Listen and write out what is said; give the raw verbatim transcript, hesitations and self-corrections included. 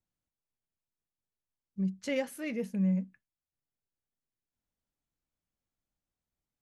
めっちゃ安いですね。